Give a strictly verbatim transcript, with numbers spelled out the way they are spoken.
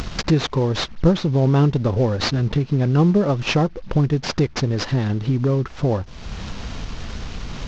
Discourse. Percival mounted the horse, and taking a number of sharp-pointed sticks in his hand, he rode forth.